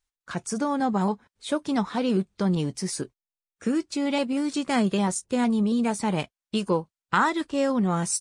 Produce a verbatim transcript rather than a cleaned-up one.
活動の場を初期のハリウッドに移す。空中レビュー時代でアステアに見出され、以後、アールケーオー のアス